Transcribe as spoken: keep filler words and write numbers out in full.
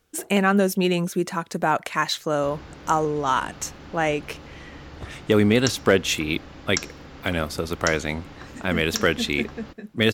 And on those meetings, we talked about cash flow a lot. Like, yeah, we made a spreadsheet. Like, I know, so surprising. I made a spreadsheet. made